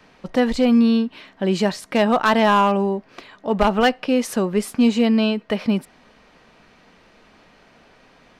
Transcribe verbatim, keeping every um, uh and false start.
Otevření lyžařského areálu. Oba vleky jsou vysněženy technicky.